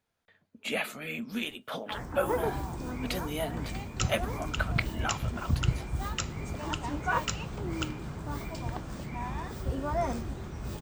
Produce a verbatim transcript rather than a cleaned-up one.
Geoffrey really pulled a boner, but in the end, everyone could laugh about it.